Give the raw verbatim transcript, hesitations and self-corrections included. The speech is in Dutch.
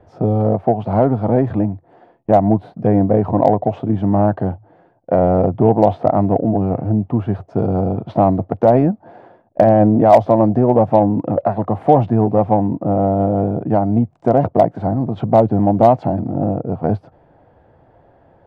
Uh, volgens de huidige regeling ja, moet D N B gewoon alle kosten die ze maken uh, doorbelasten aan de onder hun toezicht uh, staande partijen. En ja, als dan een deel daarvan, eigenlijk een fors deel daarvan, uh, ja, niet terecht blijkt te zijn, omdat ze buiten hun mandaat zijn uh, geweest,